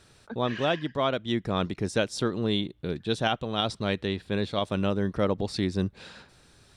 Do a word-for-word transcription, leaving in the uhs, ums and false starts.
Well, I'm glad you brought up UConn because that certainly uh, just happened last night. They finished off another incredible season.